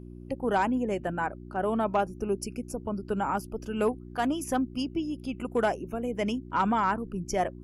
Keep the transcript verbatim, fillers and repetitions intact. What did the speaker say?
రానియలేదన్నారు. Corona బాధితులు చికిత్స పొందుతున్న ఆసుపత్రుల్లో కనీసం పీపీఈ కిట్లు కూడా ఇవ్వలేదని ఆమె ఆరోపించారు.